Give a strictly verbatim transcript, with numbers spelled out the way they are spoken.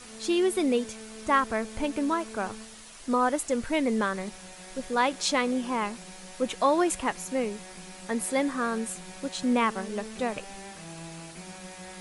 She was a neat, dapper, pink and white girl, modest and prim in manner, with light shiny hair, which always kept smooth, and slim hands, which never looked dirty.